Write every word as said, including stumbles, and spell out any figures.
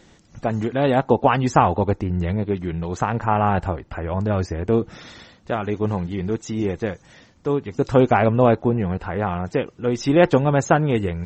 近月咧有一個關於沙頭角嘅電影嘅叫《緣路山旮旯》，提提案都有時都即係李冠雄議員都知嘅，即係都亦都推介咁多位官員去睇下啦。即係類似呢一種咁嘅新嘅形